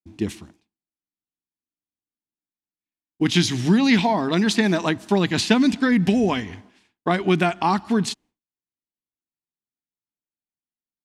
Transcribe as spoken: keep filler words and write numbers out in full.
different. Which is really hard. Understand that, like for like a seventh grade boy, right, with that awkward